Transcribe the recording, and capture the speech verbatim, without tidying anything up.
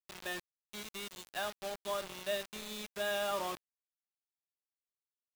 الأرض الذي بارك